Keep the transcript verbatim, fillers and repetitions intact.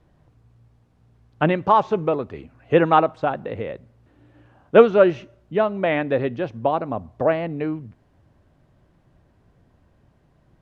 An impossibility hit him right upside the head. There was a young man that had just bought him a brand new